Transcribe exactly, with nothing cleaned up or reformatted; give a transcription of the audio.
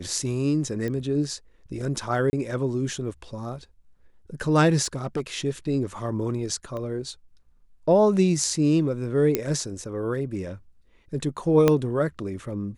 scenes and images, the untiring evolution of plot, the kaleidoscopic shifting of harmonious colors. All these seem of the very essence of Arabia, and to coil directly from